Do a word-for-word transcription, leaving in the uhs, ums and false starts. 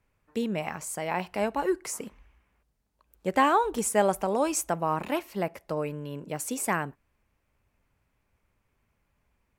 pimeässä ja ehkä jopa yksin. Ja tää onkin sellaista loistavaa reflektoinnin ja sisään